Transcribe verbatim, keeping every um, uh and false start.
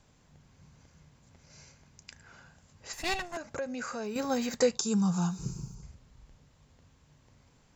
фильмы про михаила евдокимова